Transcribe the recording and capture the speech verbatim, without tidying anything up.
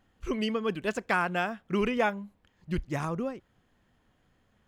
พรุ่งนี้มันมาหยุดเทศกาลนะรู้หรือยังหยุดยาวด้วย